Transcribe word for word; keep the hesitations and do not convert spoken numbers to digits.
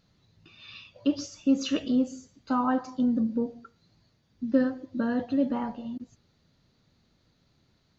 Its history is told in the book "The Birtley Bargains".